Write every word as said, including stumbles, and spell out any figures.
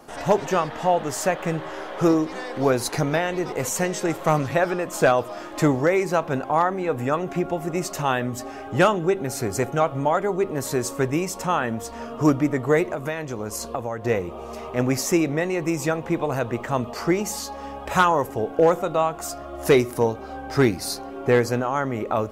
Pope John Paul the Second, who was commanded essentially from heaven itself to raise up an army of young people for these times, young witnesses, if not martyr witnesses for these times, who would be the great evangelists of our day. And we see many of these young people have become priests, powerful, orthodox, faithful priests. There's an army out